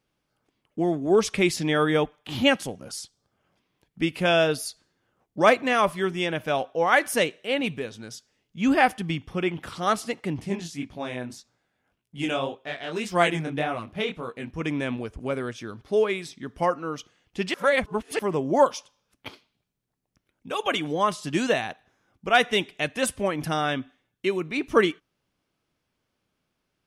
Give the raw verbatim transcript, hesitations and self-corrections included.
Or worst case scenario, cancel this. Because right now, if you're the N F L, or I'd say any business, you have to be putting constant contingency plans, you know, at least writing them down on paper and putting them with whether it's your employees, your partners, to just for the worst. Nobody wants to do that, but I think at this point in time, it would be pretty